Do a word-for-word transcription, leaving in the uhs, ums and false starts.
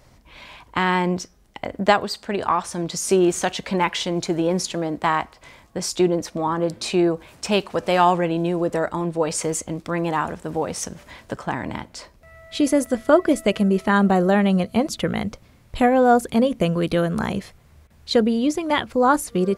And that was pretty awesome to see such a connection to the instrument that the students wanted to take what they already knew with their own voices and bring it out of the voice of the clarinet. She says the focus that can be found by learning an instrument parallels anything we do in life. She'll be using that philosophy to